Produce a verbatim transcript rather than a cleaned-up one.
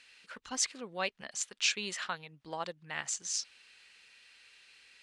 In crepuscular whiteness, the trees hung in blotted masses.